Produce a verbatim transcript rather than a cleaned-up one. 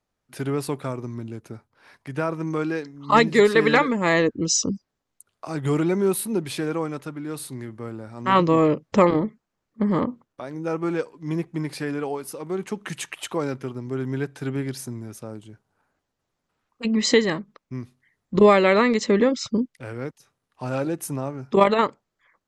Tribe sokardım milleti. Giderdim böyle Ha, minicik görülebilen şeyleri. mi hayal etmişsin? Aa, görülemiyorsun da bir şeyleri oynatabiliyorsun gibi böyle, Ha, anladın mı? doğru. Tamam. Aha. Ben gider böyle minik minik şeyleri oy- böyle çok küçük küçük oynatırdım. Böyle millet tribe girsin diye sadece. Peki, bir şey diyeceğim. Hı. Duvarlardan geçebiliyor musun? Evet. Hayal etsin abi. Duvardan